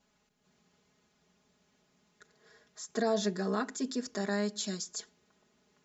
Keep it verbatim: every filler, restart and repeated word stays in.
стражи галактики вторая часть